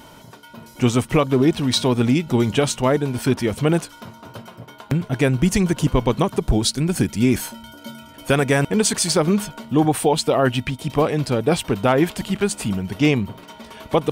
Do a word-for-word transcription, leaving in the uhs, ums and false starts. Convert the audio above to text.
Joseph plugged away to restore the lead, going just wide in the thirtieth minute. Again beating the keeper but not the post in the thirty-eighth. Then again in the sixty-seventh, Lobo forced the R G P keeper into a desperate dive to keep his team in the game. But the